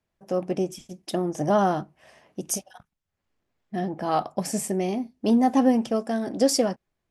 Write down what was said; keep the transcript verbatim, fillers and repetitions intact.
とブリジット・ジョーンズが一番なんかおすすめ。みんな多分共感、女子は